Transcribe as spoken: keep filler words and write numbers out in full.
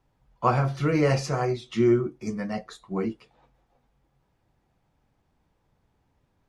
I have three essays due in the next week.